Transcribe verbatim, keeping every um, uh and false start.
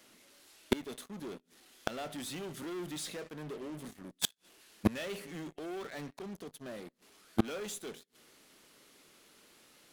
Eet het goede en laat uw ziel vreugde scheppen in de overvloed. Neig uw oor en kom tot mij. Luister.